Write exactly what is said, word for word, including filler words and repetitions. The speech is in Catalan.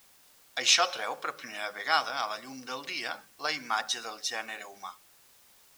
Això treu per primera vegada a la llum del dia la imatge del gènere humà.